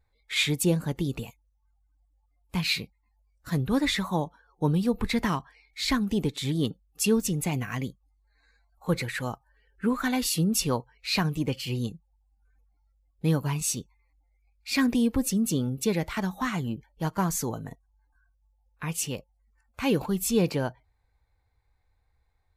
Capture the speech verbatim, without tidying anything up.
时间和地点。但是很多的时候，我们又不知道上帝的指引究竟在哪里，或者说如何来寻求上帝的指引。没有关系，上帝不仅仅借着他的话语要告诉我们，而且他也会借着